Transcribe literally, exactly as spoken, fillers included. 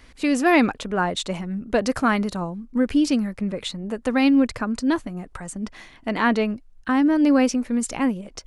She was very much obliged to him, but declined it all, repeating her conviction that the rain would come to nothing at present, and adding, "I am only waiting for Mister Elliot."